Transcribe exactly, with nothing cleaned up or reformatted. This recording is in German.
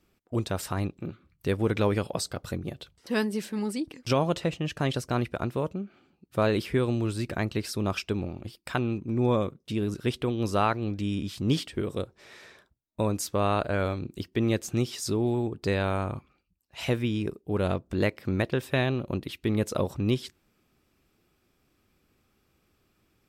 Unter Feinden. Der wurde, glaube ich, auch Oscar prämiert. Hören Sie für Musik? Genretechnisch kann ich das gar nicht beantworten, weil ich höre Musik eigentlich so nach Stimmung. Ich kann nur die Richtungen sagen, die ich nicht höre. Und zwar, ähm, ich bin jetzt nicht so der Heavy- oder Black-Metal-Fan und ich bin jetzt auch nicht